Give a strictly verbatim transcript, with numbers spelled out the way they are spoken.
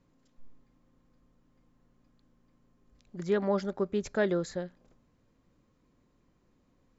где можно купить колеса